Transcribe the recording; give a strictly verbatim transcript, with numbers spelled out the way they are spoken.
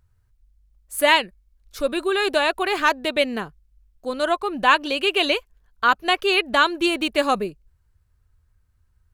Sir, ছবিগুলোয় দয়া করে হাত দেবেন না। কোনওরকম দাগ লেগে গেলে আপনাকে এর দাম দিয়ে দিতে হবে।